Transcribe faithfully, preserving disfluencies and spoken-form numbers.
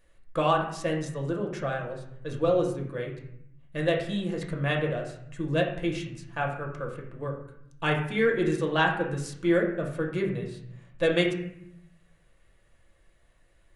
God sends the little trials as well as the great, and that he has commanded us to let patience have her perfect work. I fear it is the lack of the spirit of forgiveness that makes